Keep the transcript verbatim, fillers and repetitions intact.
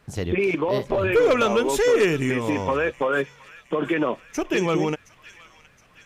En serio. Sí, vos eh, podés. Estoy hablando en serio. Sí, sí, podés, podés. ¿Por qué no? Yo tengo sí, alguna...